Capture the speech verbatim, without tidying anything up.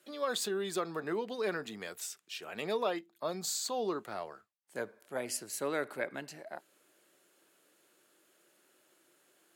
continue our series on renewable energy myths, shining a light on solar power. The price of solar equipment